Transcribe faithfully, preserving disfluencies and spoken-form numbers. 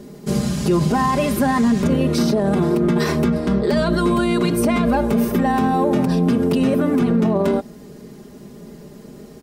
Your body's an addiction. Love the way we tear up the flow. Keep giving me more.